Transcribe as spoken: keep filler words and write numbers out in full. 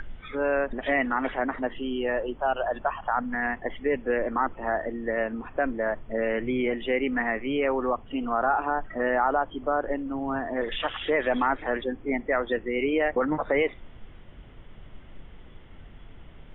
الآن نعملها نحن في إطار البحث عن أسباب إمعاتها المحتملة للجريمة هذه والواقفين وراءها، على اعتبار أنه الشخص هذا معناتها الجنسية نتاعو جزائرية والمعطيات